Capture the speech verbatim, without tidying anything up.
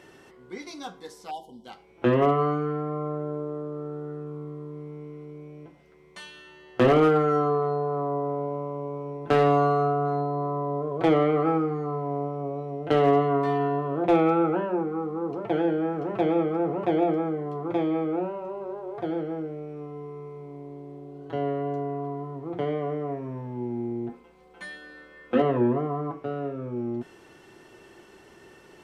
Building up the saw from that.